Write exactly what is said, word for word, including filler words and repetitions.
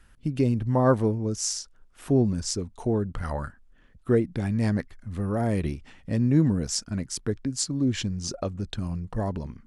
He gained marvelous fullness of chord power, great dynamic variety, and numerous unexpected solutions of the tone problem.